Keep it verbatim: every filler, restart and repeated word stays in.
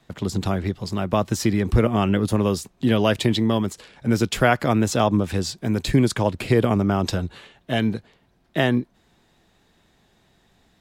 to listen to Tommy Peoples, and I bought the C D and put it on, and it was one of those, you know, life-changing moments. And there's a track on this album of his, and the tune is called Kid on the Mountain. And, and